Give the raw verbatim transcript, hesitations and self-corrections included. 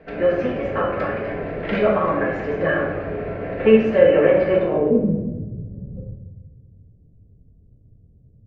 Your seat is upright, and your armrest is down. Please stow your individual...